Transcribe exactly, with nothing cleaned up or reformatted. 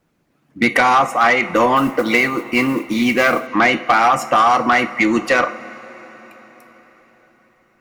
Because I don't live in either my past or my future.